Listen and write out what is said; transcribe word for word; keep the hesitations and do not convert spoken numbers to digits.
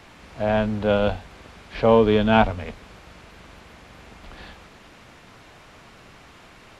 and uh, show the anatomy.